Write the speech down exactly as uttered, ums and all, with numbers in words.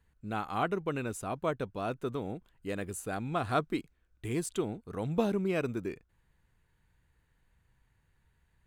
நான் ஆர்டர் பண்ணுன சாப்பாட்ட பார்த்ததும் எனக்கு செம்ம ஹாப்பி, டேஸ்டும் ரொம்ப அருமையா இருந்தது.